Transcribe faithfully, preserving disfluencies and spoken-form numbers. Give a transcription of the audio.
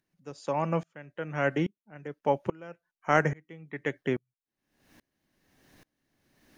the son of Fenton Hardy and a popular hard-hitting detective.